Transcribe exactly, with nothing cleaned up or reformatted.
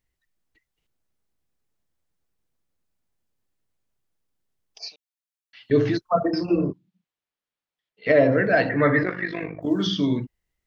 Eu fiz uma vez um. É, é verdade. Uma vez eu fiz um curso